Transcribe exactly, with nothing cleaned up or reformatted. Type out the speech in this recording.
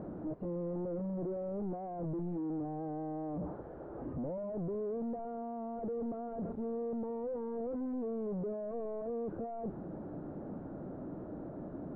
নূরে Medina মদিনার মাঝে মন হৃদয় খাস